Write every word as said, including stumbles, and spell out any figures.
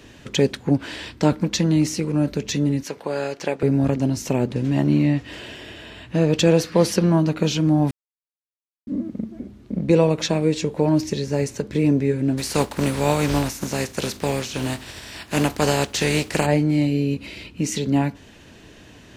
U početku takmičenja i sigurno je to činjenica koja treba i mora da nas raduje. Meni je večeras posebno, da kažemo, bila olakšavajuća okolnost jer je zaista prijem bio na visokom nivou, imala sam zaista raspoložene napadače i krajnje i, i srednjake.